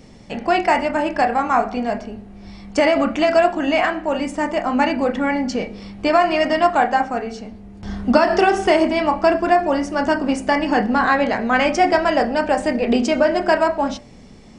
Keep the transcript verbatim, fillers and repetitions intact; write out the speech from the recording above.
કોઈ કાર્યવાહી કરવામાં આવતી નથી, જ્યારે બુટલેગરો ખુલ્લેઆમ પોલીસ સાથે અમારી ગોઠવણી છે તેવા નિવેદનો કરતા ફરી છે। ગત રોજ શહેરની મક્કરપુરા પોલીસ મથક વિસ્તારની હદમાં આવેલા માણેચા ગામમાં લગ્ન પ્રસંગે ડીજે બંધ કરવા પહોંચ્યા